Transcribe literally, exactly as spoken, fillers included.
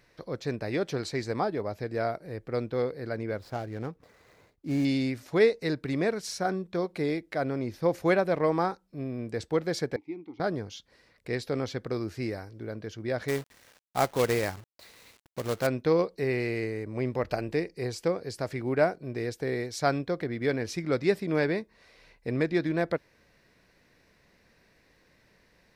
ochenta y ocho, el seis de mayo, va a ser ya eh, pronto el aniversario, ¿no? Y fue el primer santo que canonizó fuera de Roma mmm, después de setecientos años, que esto no se producía durante su viaje a Corea. Por lo tanto, eh, muy importante esto, esta figura de este santo que vivió en el siglo diecinueve en medio de una